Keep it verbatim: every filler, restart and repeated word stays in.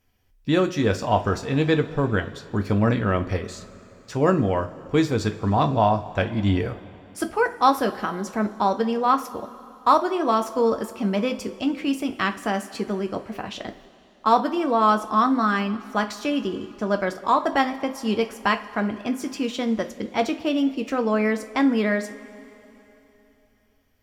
V L G S offers innovative programs where you can learn at your own pace. To learn more, please visit vermont law dot e d u. Support also comes from Albany Law School. Albany Law School is committed to increasing access to the legal profession. Albany Law's online FlexJD delivers all the benefits you'd expect from an institution that's been educating future lawyers and leaders